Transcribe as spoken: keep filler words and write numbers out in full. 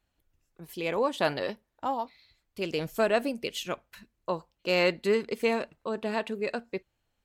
flera år sedan nu. Ja. Till din förra vintage shop. Och, eh, du, för jag, och det här tog jag upp i